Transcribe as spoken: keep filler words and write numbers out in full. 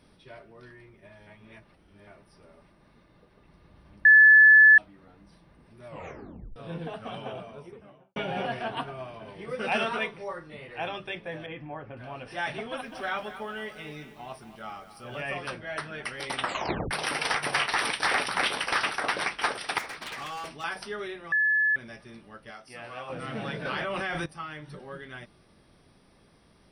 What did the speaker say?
chat wording and yeah, yeah. So lobby runs. No. No. No. No. You were the travel think, coordinator. I don't think they yeah. made more than no. one of them. Yeah, he was the travel coordinator and he did an awesome job. So let's yeah, all congratulate Ray. Um, last year we didn't really and that didn't work out so yeah, well. That was I'm like, I don't have the time to organize.